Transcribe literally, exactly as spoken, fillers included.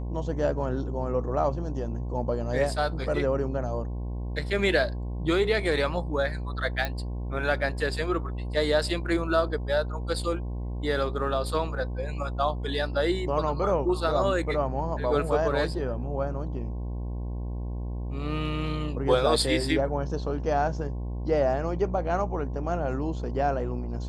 no se queda con el, con el otro lado, ¿sí me entiendes? Como para que no haya Exacto, un perdedor que, y un ganador. Es que mira, yo diría que deberíamos jugar en otra cancha, no en la cancha de siempre, porque es que allá siempre hay un lado que pega tronco de sol y el otro lado sombra, entonces nos estamos peleando ahí. No, no, pero, excusa, pero, ¿no? de pero que vamos, el vamos, fue a por noche, vamos a jugar de noche. Mm, porque bueno, sí, sí. Ya con este sol que hace, ya, ya de noche es bacano por el tema de las luces, ya, la iluminación.